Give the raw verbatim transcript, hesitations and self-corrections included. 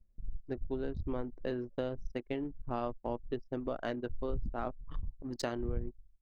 The coolest month is the second half of December and the first half of January.